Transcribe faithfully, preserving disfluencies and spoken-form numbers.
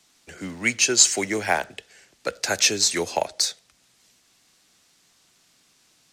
who reaches for your hand but touches your heart.